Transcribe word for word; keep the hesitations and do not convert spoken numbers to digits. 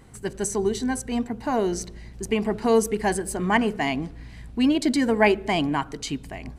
If the solution that's being proposed is being proposed because it's a money thing, we need to do the right thing, not the cheap thing.